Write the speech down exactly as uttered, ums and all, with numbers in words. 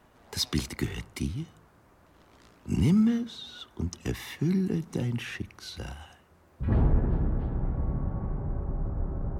Das Bild gehört dir. Nimm es und erfülle dein Schicksal.